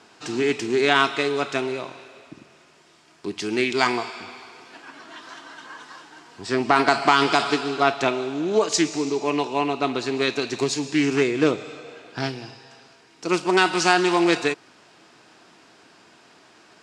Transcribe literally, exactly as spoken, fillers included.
Duwe-duwe akeh kadang ya bojone ilang kok. Sing pangkat-pangkat iku kadang wak sibuk nduk kono-kono tambah sing wedok digo supire lho. Ha. Terus pengapesane wong wedok